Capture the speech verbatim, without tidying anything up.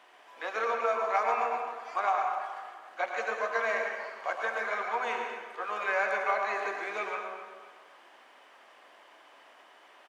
నేదురుగంలో గ్రామము మన గట్కేశ్వర పక్కనే పద్దెనిమిది ఎకరాల భూమి రెండు వందల యాభై ప్లాట్లు చేస్తే బీదలు